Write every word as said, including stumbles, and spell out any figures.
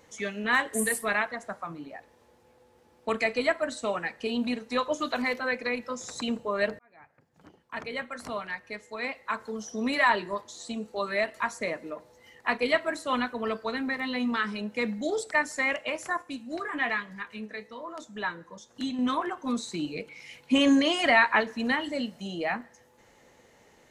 un desbarate hasta familiar. Porque aquella persona que invirtió con su tarjeta de crédito sin poder pagar, aquella persona que fue a consumir algo sin poder hacerlo, aquella persona, como lo pueden ver en la imagen, que busca ser esa figura naranja entre todos los blancos y no lo consigue, genera al final del día